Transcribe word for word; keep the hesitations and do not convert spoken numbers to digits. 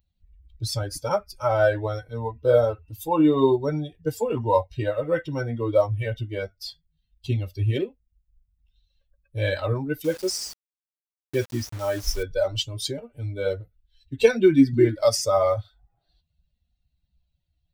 besides that, I want uh, before you when before you go up here, I'd recommend you go down here to get King of the Hill, uh, Iron Reflectors. Get these nice uh, damage nodes here, and uh, you can do this build as a